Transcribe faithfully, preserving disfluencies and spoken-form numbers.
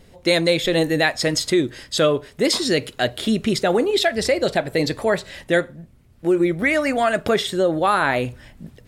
damnation in, in that sense too. So this is a, a key piece. Now, when you start to say those type of things, of course, they're, when we really want to push to the why,